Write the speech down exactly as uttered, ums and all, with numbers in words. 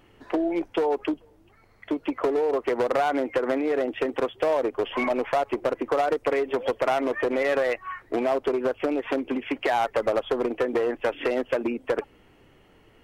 Punto tu, tutti coloro che vorranno intervenire in centro storico su manufatti di particolare pregio potranno ottenere un'autorizzazione semplificata dalla sovrintendenza senza l'iter